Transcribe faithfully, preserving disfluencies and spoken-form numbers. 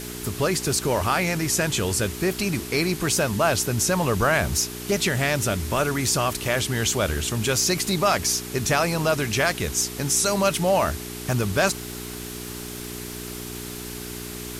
the place to score high-end essentials at fifty to eighty percent less than similar brands. Get your hands on buttery soft cashmere sweaters from just sixty bucks, Italian leather jackets, and so much more. And the best